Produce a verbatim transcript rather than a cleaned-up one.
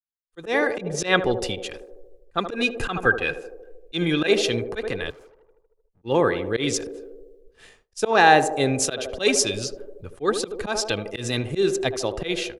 For their example teacheth, company comforteth, emulation quickeneth, glory raiseth. So as in such places, the force of custom is in his exaltation.